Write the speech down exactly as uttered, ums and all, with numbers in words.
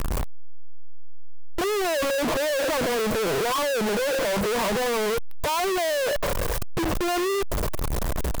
因为我们所有上班族，然后我们的小学好像花了一天